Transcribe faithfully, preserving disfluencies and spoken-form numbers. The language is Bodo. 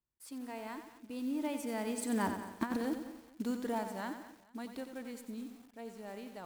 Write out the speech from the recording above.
सिंगाया बेनि रायजोआरि जुनार आरो दूधराजआ मध्य प्रदेशनि रायजोआरि दाउ।